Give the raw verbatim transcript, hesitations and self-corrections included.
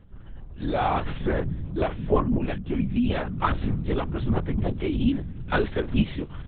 Las, eh, las fórmulas que hoy día hacen que la persona tenga que ir al servicio